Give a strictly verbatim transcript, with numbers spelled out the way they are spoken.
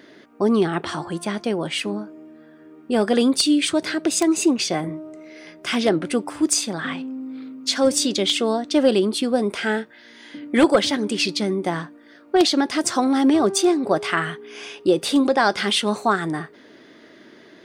我女儿跑回家对我说，有个邻居说他不相信神，她忍不住哭起来，抽泣着说，这位邻居问她，如果上帝是真的，为什么他从来没有见过他，也听不到他说话呢？